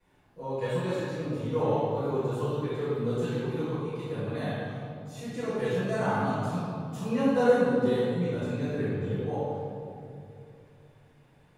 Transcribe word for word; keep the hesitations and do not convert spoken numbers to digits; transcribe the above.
어 계속해서 지금 뒤로 그리고 이제 소득이 좀 늦춰지고 이러고 있기 때문에 실제로 배정되는 안은 청 청년들의 문제입니다. 청년들의 문제이고